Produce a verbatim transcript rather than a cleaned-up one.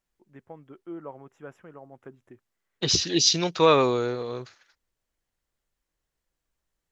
dépendre de eux, leur motivation et leur mentalité. Et, si- et sinon, toi, euh,